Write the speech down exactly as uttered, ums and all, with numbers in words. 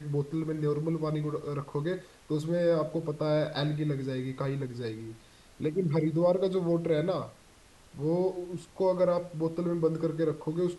बोतल में नॉर्मल पानी को रखोगे तो उसमें आपको पता है एलगी लग जाएगी, काई लग जाएगी। लेकिन हरिद्वार का जो वाटर है ना, वो उसको अगर आप बोतल में बंद करके रखोगे